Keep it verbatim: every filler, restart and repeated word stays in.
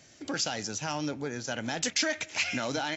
Super sizes. How in the, what is that, a magic trick? No, that I